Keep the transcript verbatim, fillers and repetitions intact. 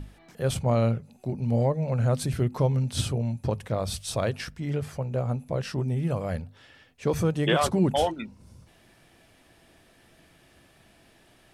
Erstmal guten Morgen und herzlich willkommen zum Podcast Zeitspiel von der Handballschule Niederrhein. Ich hoffe, dir geht's ja, gut. Guten Morgen.